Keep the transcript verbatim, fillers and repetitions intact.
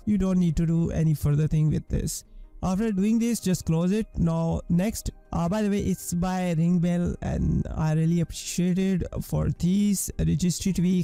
You don't need to do any further thing with this. After doing this, just close it. Now next, uh, by the way, it's by Ringbell, and I really appreciate it for these registry tweaks.